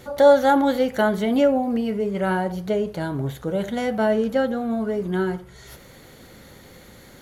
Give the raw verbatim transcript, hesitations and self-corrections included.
To za muzykant, że nie umie wygrać, dej tam mu skórę chleba i do domu wygnać.